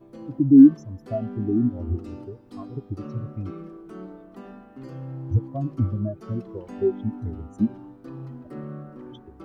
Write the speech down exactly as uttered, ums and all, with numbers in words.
രാജ്യത്തിൻ്റെയും സംസ്ഥാനത്തിൻ്റെയും ഓഹരികൾക്ക് our തിരിച്ചടയ്ക്കേണ്ടത്. Japan international corporation agency